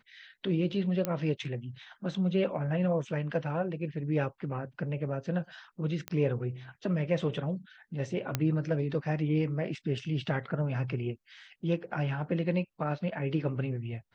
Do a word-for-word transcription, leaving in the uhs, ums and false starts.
तो ये चीज मुझे काफी अच्छी लगी. बस मुझे ऑनलाइन और ऑफलाइन का था, लेकिन फिर भी आपकी बात करने के बाद से ना वो चीज क्लियर हो गई. अच्छा मैं क्या सोच रहा हूँ, जैसे अभी मतलब ये तो खैर ये मैं स्पेशली स्टार्ट कर रहा हूँ यहाँ के लिए, ये एक- यहाँ पे लेकिन एक पास में आईटी कंपनी में भी है.